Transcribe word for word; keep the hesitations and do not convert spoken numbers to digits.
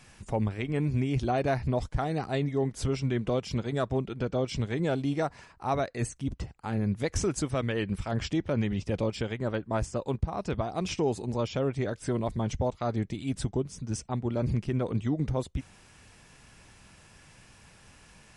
vom Ringen. Nee, leider noch keine Einigung zwischen dem Deutschen Ringerbund und der Deutschen Ringerliga, aber es gibt einen Wechsel zu vermelden. Frank Stäbler, nämlich der deutsche Ringerweltmeister und Pate bei Anstoß unserer Charity-Aktion auf meinsportradio punkt de zugunsten des ambulanten Kinder- und Jugendhospiz